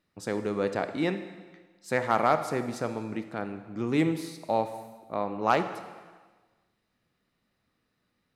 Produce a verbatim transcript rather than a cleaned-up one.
saya udah bacain. Saya harap saya bisa memberikan glimpse of um, light